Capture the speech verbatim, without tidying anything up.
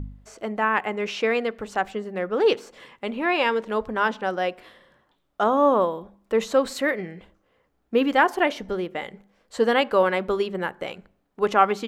and that, and they're sharing their perceptions and their beliefs. And here I am with an open ajna, like, oh, they're so certain. Maybe that's what I should believe in. So then I go and I believe in that thing, which obviously